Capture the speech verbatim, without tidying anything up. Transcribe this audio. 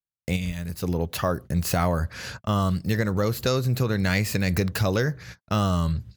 and it's a little tart and sour. Um, you're going to roast those until they're nice and a good color. Um,